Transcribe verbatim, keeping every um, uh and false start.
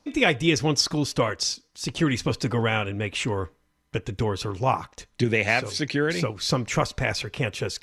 I think the idea is once school starts, security's supposed to go around and make sure that the doors are locked. Do they have so, security? So some trespasser can't just